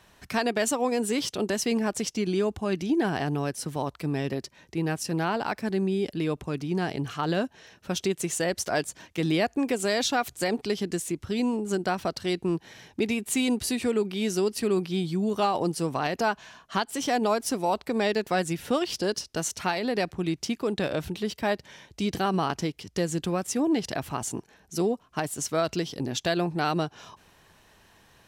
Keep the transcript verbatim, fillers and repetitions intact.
Keine Besserung in Sicht und deswegen hat sich die Leopoldina erneut zu Wort gemeldet. Die Nationalakademie Leopoldina in Halle versteht sich selbst als Gelehrtengesellschaft. Sämtliche Disziplinen sind da vertreten. Medizin, Psychologie, Soziologie, Jura und so weiter. Hat sich erneut zu Wort gemeldet, weil sie fürchtet, dass Teile der Politik und der Öffentlichkeit die Dramatik der Situation nicht erfassen. So heißt es wörtlich in der Stellungnahme.